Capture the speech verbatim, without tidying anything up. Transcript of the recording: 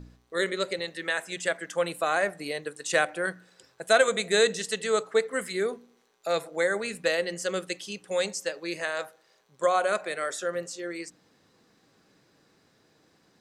We're going to be looking into Matthew chapter twenty-five, the end of the chapter. I thought it would be good just to do a quick review of where we've been and some of the key points that we have brought up in our sermon series.